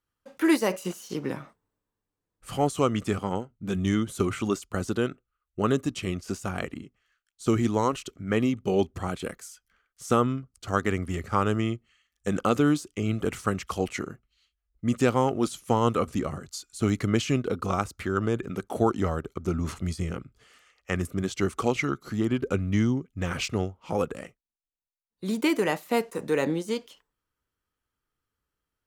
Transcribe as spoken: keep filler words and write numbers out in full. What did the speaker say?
Plus accessible. François Mitterrand, the new socialist president, wanted to change society, so he launched many bold projects, some targeting the economy and others aimed at French culture. Mitterrand was fond of the arts, so he commissioned a glass pyramid in the courtyard of the Louvre Museum, and his Minister of Culture created a new national holiday. L'idée de la fête de la musique